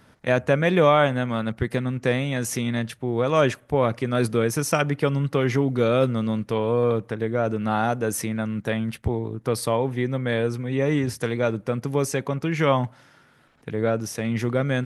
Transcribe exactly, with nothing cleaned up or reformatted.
É até melhor, né, mano? Porque não tem assim, né? Tipo, é lógico, pô, aqui nós dois, você sabe que eu não tô julgando, não tô, tá ligado? Nada assim, né? Não tem, tipo, tô só ouvindo mesmo e é isso, tá ligado? Tanto você quanto o João, tá ligado? Sem julgamento.